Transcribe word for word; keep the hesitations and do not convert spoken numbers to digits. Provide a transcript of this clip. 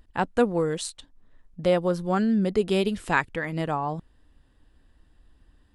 At the worst, there was one mitigating factor in it all.